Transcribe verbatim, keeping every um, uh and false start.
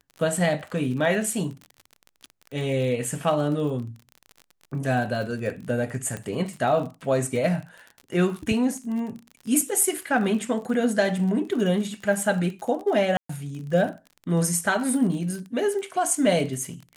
com essa época aí. Mas assim, é, você falando da, da, da, da década de setenta e tal, pós-guerra, eu tenho hum, especificamente uma curiosidade muito grande para saber como era a vida nos Estados Unidos, mesmo de classe média, assim.